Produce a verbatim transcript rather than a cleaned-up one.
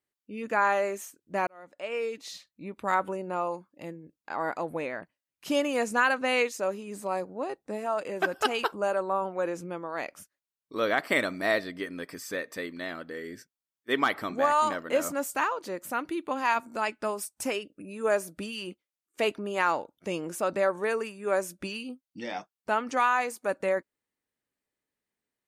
you guys that are of age, you probably know and are aware. Kenny is not of age, so he's like, what the hell is a tape, let alone what is Memorex? Look, I can't imagine getting the cassette tape nowadays. They might come back, well, you never know. It's nostalgic. Some people have like those tape U S B fake me out things. So they're really U S B yeah. thumb drives, but they're